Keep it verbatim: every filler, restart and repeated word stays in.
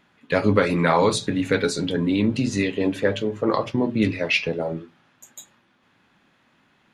Darüber hinaus beliefert das Unternehmen die Serienfertigung von Automobilherstellern.